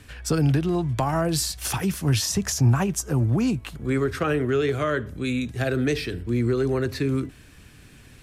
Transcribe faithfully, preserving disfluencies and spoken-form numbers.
So in little bars, five or six nights a week. We were trying really hard. We had a mission. We really wanted to